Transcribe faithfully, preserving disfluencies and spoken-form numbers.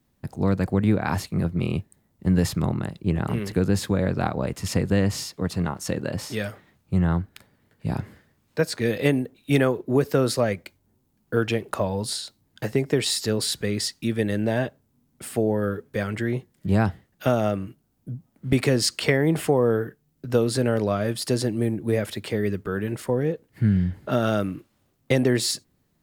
Like, Lord, like, what are you asking of me in this moment, you know, mm. to go this way or that way, to say this or to not say this? Yeah. You know? Yeah. That's good. And, you know, with those like urgent calls, I think there's still space even in that for boundary. Yeah. Um, because caring for those in our lives doesn't mean we have to carry the burden for it. Hmm. Um, and there's,